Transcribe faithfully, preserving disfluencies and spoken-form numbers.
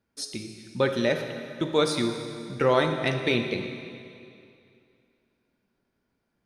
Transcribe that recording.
university, but left to pursue drawing and painting.